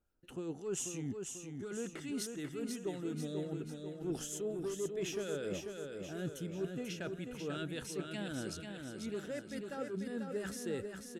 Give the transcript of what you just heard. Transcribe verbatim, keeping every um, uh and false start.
être reçu, reçu que le Christ est venu dans le monde pour sauver les pécheurs. un Timothée chapitre un verset quinze. Il répéta le même verset